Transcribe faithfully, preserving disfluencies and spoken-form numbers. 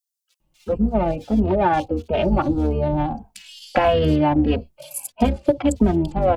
Đúng rồi, có nghĩa là tuổi trẻ mọi người, à, cày làm việc hết sức hết mình, xong rồi